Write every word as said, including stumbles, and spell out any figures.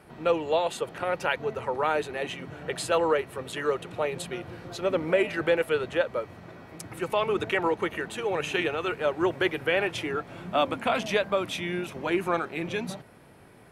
no loss of contact with the horizon as you accelerate from zero to plane speed. It's another major benefit of the jet boat. If you'll follow me with the camera real quick here too, I want to show you another uh, real big advantage here. Uh, because jet boats use Wave Runner engines,